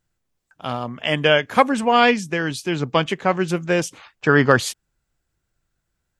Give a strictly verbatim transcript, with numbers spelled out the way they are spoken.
Um, and uh, covers wise, there's there's a bunch of covers of this. Jerry Garcia